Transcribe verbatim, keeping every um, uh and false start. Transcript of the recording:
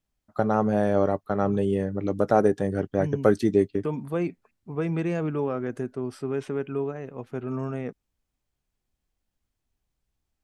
आपका नाम है और आपका नाम नहीं है, मतलब बता देते हैं घर पे आके हम्म। पर्ची देके। तो वही वही मेरे यहाँ भी लोग आ गए थे, तो सुबह सुबह लोग आए और फिर उन्होंने